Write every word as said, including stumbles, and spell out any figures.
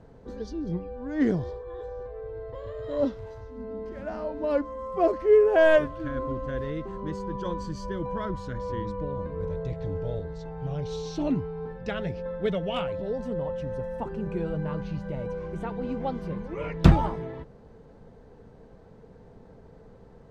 This isn't real. Oh, get out of my fucking head! Be careful, Teddy. Mister Johnson's still processing. He was born with a dick and balls. My son, Danny, with a Y. Balls or not, she was a fucking girl and now she's dead. Is that what you wanted?